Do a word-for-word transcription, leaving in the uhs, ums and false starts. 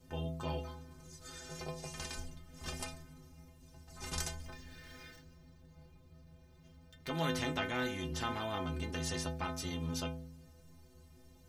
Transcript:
報告。咁我哋請大家原參考下文件第四十八至五十